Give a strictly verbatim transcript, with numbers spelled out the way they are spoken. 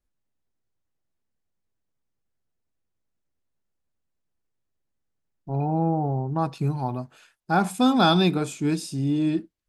哦，那挺好的。哎，芬兰那个学习